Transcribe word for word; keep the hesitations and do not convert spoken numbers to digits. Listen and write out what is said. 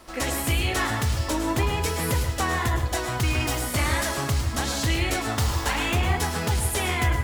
Красиво увидеть закат, пересяду машину, поеду по сердцу.